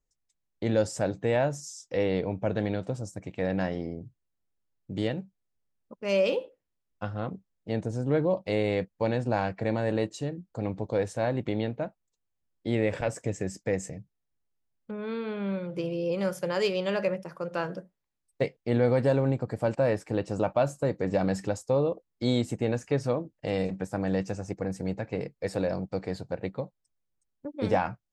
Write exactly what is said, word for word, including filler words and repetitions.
y los salteas eh, un par de minutos hasta que queden ahí bien. Ok. Ajá. Y entonces luego eh, pones la crema de leche con un poco de sal y pimienta y dejas que se espese. Mm, divino, suena divino lo que me estás contando. Sí, y luego ya lo único que falta es que le echas la pasta y pues ya mezclas todo. Y si tienes queso, eh, pues también le echas así por encimita, que eso le da un toque súper rico. Y Ujú. ya,